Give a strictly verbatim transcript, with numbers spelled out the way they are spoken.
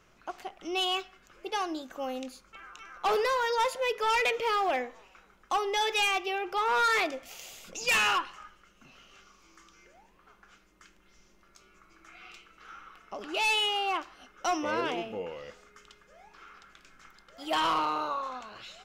Okay, nah, we don't need coins. Oh no, I lost my garden power. Oh no, Dad, you're gone. Yeah. Oh yeah. Oh my. Oh boy. Yeah.